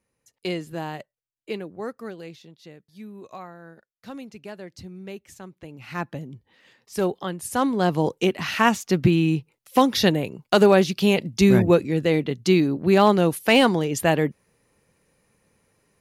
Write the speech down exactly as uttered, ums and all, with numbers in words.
is that in a work relationship, you are coming together to make something happen. So on some level, it has to be functioning. Otherwise, you can't do right. what you're there to do. We all know families that are